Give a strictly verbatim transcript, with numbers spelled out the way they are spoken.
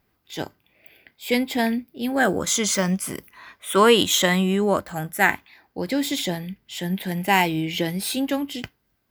者。宣称因为我是神子，所以神与我同在，我就是神，神存在于人心中之